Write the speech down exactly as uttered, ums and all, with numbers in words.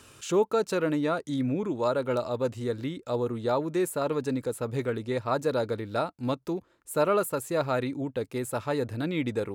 ಶೋಕಾಚರಣೆಯ ಈ ಮೂರು ವಾರಗಳ ಅವಧಿಯಲ್ಲಿ, ಅವರು ಯಾವುದೇ ಸಾರ್ವಜನಿಕ ಸಭೆಗಳಿಗೆ ಹಾಜರಾಗಲಿಲ್ಲ ಮತ್ತು ಸರಳ ಸಸ್ಯಾಹಾರಿ ಊಟಕ್ಕೆ ಸಹಾಯಧನ ನೀಡಿದರು.